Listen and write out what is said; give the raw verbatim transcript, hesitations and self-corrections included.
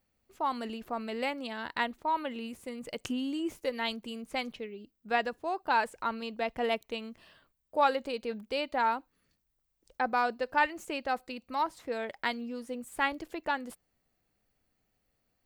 formally for millennia and formally since at least the nineteenth century. Weather forecasts are made by collecting qualitative data about the current state of the atmosphere and using scientific understanding